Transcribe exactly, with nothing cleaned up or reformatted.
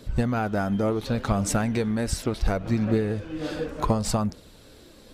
یه معدندار بتونه کانسنگ مس رو تبدیل به کانسانت